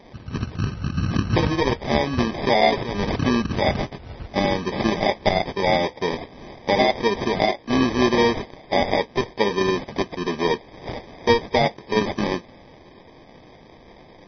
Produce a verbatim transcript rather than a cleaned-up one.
So we're going to time these guys in the speed test and to see how fast they are first, but also see how easy it is and how difficult it is to get through the woods. First stop is the